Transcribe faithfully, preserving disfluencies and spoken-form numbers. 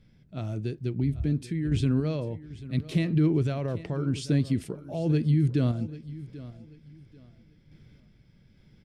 uh, that, that we've been two years in a row and can't do it without our partners. Thank you for all that you've done.